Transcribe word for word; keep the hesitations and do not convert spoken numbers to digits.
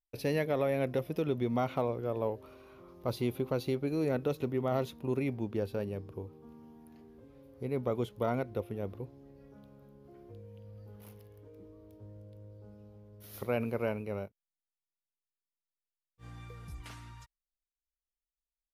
Biasanya kalau yang ngedos itu lebih mahal, kalau Pacific Pacific itu yang ngedos lebih mahal sepuluh ribu biasanya bro. Ini bagus banget dove-nya bro, keren keren keren.